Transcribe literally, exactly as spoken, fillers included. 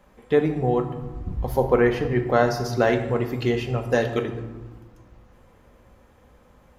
Iterative mode of operation requires a slight modification of the algorithm.